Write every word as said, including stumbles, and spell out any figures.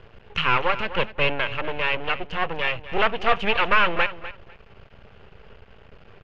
ถามว่าถ้าเกิดเป็นอ่ะทำยังไงมึงรับผิดชอบยังไงมึงรับผิดชอบชีวิตอาม่ามึงไหม